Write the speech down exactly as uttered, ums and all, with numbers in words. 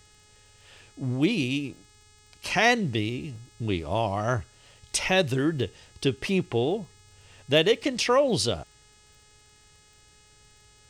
We can be, we are, tethered to people that it controls us.